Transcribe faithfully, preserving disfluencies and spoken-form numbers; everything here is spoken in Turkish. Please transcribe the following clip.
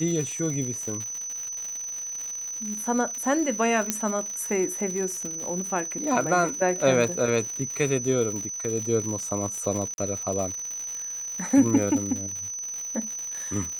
İyi yaşıyor gibisin. Sana, sen de bayağı bir sanat se- seviyorsun. Onu fark ettim Ya ben ben gezerken evet de. evet dikkat ediyorum. Dikkat ediyorum o sanat sanatlara falan. Bilmiyorum yani. Hı.